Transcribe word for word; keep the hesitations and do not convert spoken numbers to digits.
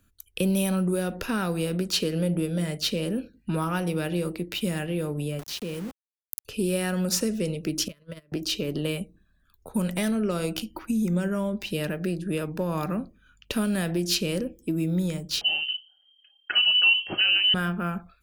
I nino dwe apar wiye abicel me dwe me acel mwaka alip aryo ki pyera aryo wiye acel kiyero Museveni pi tyene me abicel-le kun en oloyo ki kwir maromo pyera abic wiye aboro tone abicel i wi mia acel maka